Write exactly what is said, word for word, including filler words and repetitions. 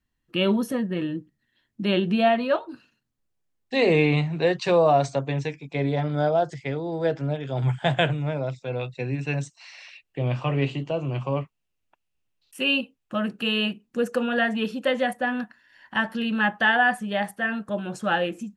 que uses del, del diario. Sí, de hecho hasta pensé que querían nuevas, dije, "Uh, voy a tener que comprar nuevas, pero que dices que mejor viejitas, mejor. Sí, porque pues como las viejitas ya están aclimatadas y ya están como suavecitas